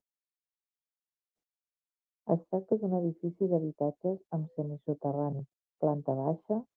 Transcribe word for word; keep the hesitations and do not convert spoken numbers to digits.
Es tracta d'un edifici d'habitatges amb semisoterrani, planta baixa,